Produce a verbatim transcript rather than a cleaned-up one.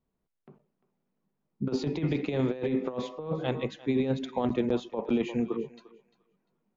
The city became very prosper and experienced continuous population growth.